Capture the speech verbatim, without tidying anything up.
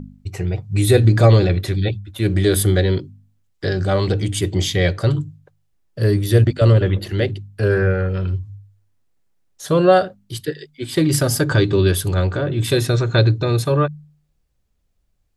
bitirmek. Güzel bir ganoyla bitirmek. Bitiyor biliyorsun benim e, ganom da üç yetmişe yakın. E, güzel bir ganoyla bitirmek. E, sonra işte yüksek lisansa kayıt oluyorsun kanka. Yüksek lisansa kaydıktan sonra